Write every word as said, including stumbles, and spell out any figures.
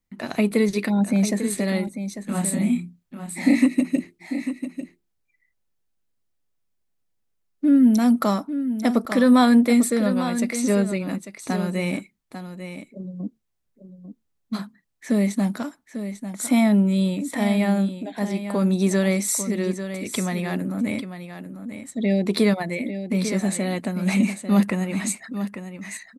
なんか空いてる時間は洗車させられますね。うん、なんか、やっぱ車運転するのがめちゃくちゃ上手になったので、うんあ、そうです。なんか、線にタイヤの端っこを右ぞれするっていう決まりがあるので、それをできるまで練習させられたので、上手くなりました。